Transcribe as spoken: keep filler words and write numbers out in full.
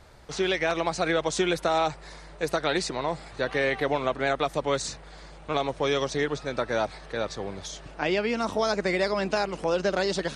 Posible quedar lo más arriba posible está, está clarísimo, ¿no? Ya que, que bueno, la primera plaza pues no la hemos podido conseguir, pues intentar quedar, quedar segundos. Ahí había una jugada que te quería comentar, los jugadores del Rayo se quejaban